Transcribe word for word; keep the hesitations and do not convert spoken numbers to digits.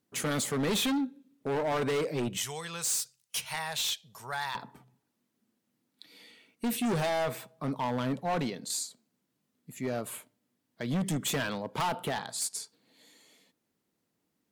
transformation, or are they a joyless cash grab? If you have an online audience, if you have a YouTube channel, a podcast,